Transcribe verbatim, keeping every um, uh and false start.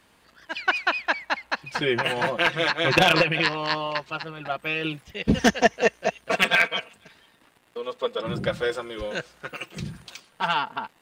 Sí, como, pues dale, amigo, pásame el papel. Unos pantalones cafés, amigo.